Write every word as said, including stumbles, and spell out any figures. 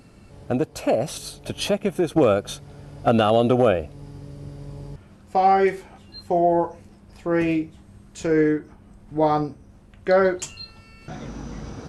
And the tests to check if this works are now underway. Five, four, three, two, one, go.